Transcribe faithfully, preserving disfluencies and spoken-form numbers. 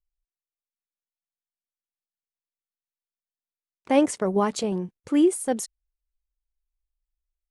Thanks for watching. Please subscribe.